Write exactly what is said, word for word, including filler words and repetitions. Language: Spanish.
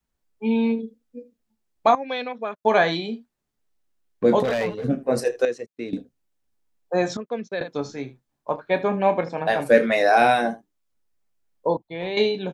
Mm, más o menos vas por ahí. Voy por Otros ahí, es un concepto de ese estilo. eh, son conceptos, sí. Objetos no, personas La tampoco. enfermedad, Ok, los